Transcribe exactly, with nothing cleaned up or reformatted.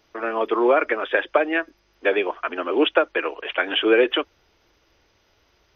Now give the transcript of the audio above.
en otro lugar que no sea España. Ya digo, a mí no me gusta, pero están en su derecho.